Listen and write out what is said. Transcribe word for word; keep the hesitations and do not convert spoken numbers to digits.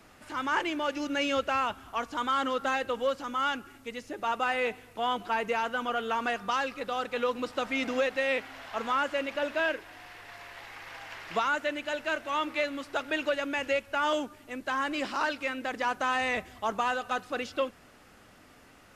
सामान ही मौजूद नहीं होता, और सामान होता है तो वो सामान कि जिससे बाबा-ए कौम कायदे आज़म और अल्लामा इकबाल के दौर के लोग मुस्तफीद हुए थे, और वहां से निकलकर वहां से निकलकर कौम के मुस्तकबिल को जब मैं देखता हूं, इम्तिहानी हाल के अंदर जाता है और बाज़ औक़ात फरिश्तों